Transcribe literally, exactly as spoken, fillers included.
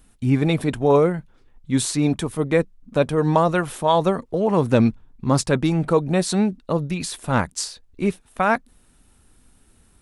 Even if it were, you seem to forget that her mother, father, all of them, must have been cognizant of these facts, if fact